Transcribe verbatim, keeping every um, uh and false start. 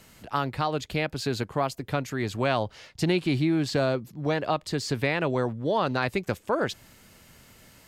on college campuses across the country as well. Tanika Hughes uh, went up to Savannah where won, I think, the first